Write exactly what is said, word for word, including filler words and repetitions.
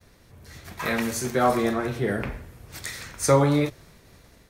And this is Balbian right here. So when you